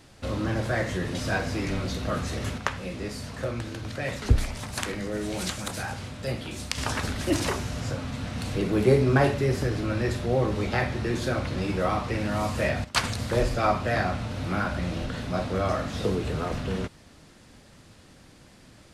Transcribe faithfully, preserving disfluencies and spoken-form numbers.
Manufactured in the South City Limits of Park City. And this comes into effect January first, twenty-five. Thank you. So, if we didn't make this as a municipal order, we have to do something, either opt in or opt out. Best opt out, in my opinion, like we are. So, so we can opt in.